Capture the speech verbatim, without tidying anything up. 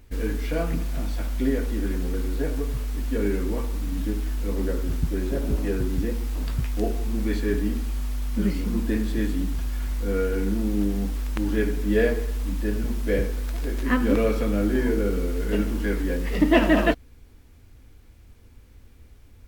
Charles, encerclé, attirer les mauvaises herbes, et puis aller le voir, il disait, elle regardait toutes les herbes, et puis elle disait, oh, nous les saisis, nous t'en saisis, euh, nous, nous herbiens, nous t'en nous paix. Et puis ah, alors, elle s'en allait, elle ne touchait rien.